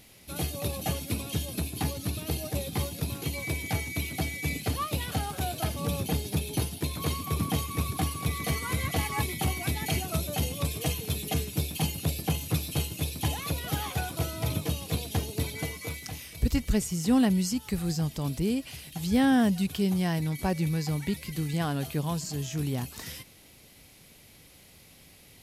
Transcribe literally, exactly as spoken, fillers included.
Petite précision, la musique que vous entendez vient du Kenya et non pas du Mozambique, d'où vient en l'occurrence Julia.